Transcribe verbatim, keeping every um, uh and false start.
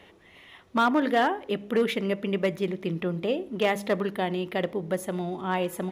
మామూలుగా ఎప్పుడూ శనగపిండి బజ్జీలు తింటుంటే గ్యాస్ ట్రబుల్ కానీ కడుపు ఉబ్బసము ఆయాసము